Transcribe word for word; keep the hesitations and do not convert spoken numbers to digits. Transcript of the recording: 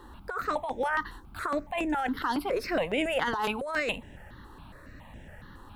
ก็เขาบอกว่าเขาไปนอนค้างเฉยๆไม่มีอะไรเว้ย